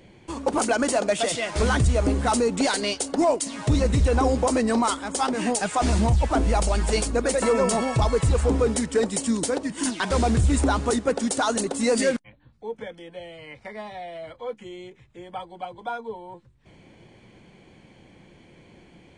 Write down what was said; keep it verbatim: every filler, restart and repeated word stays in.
Opabla me dem behwe. Planti ya me nkra me duane. Wo, wo ye D J na wo bo me nyoma. Enfa me ho, enfa me ho. Opabia bonten. De be tie wo ho. Wa we tie for twenty-two. twenty-two. Adoma me freestyle for ipe two thousand tie me. Open me there. Okay. E bago bago bago.